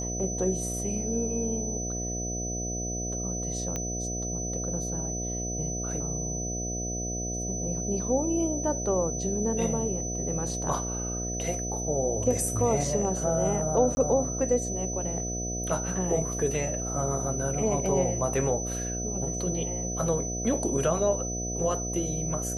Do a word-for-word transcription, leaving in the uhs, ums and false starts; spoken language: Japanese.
えっと、せん、どうでしょう。ちょっと待ってください。えっはい。と、日本円だと17え万え。円って出ました。あ、結構で結す構しね。ますね。往復、往復あですね、これ。あ、あ、往はい。復で、ああ、なるええ、ほど。まあええ、でも、そうで本当に、すね。あの、よく裏側って言います